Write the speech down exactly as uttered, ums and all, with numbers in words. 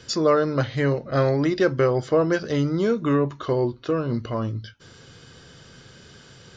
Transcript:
Lauren Mayhew and Lydia Bell formed a new group called Turning Point.